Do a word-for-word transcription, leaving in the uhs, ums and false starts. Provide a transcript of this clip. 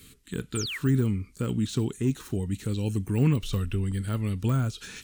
get the freedom that we so ache for because all the grown-ups are doing and having a blast.